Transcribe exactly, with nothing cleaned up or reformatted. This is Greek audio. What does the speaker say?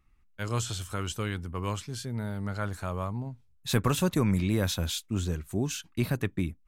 Εγώ σας ευχαριστώ για την πρόσκληση, είναι μεγάλη χαρά μου. Σε πρόσφατη ομιλία σας στους Δελφούς είχατε πει